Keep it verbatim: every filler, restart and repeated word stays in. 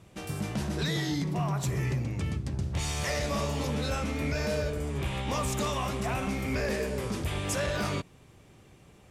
Liipacin, ei ma olnud lämme, Moskova on kämme, see on